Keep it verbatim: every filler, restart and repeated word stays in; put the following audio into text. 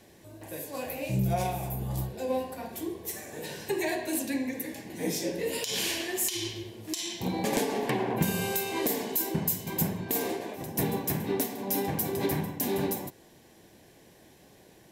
four eight እባካችሁ አታስደንግጡ እሺ